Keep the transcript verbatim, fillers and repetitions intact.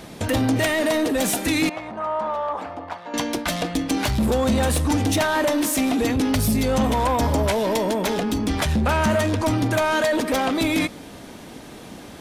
Entender el destino, voy a escuchar el silencio para encontrar el camino.